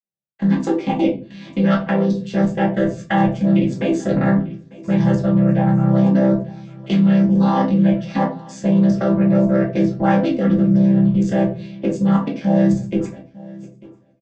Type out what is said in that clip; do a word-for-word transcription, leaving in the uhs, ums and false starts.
And that's okay. You know, I was just at this uh, Kennedy Space Center. My husband, we were down in Orlando, and my login that kept saying this over and over is why we go to the moon. He said, it's not because it's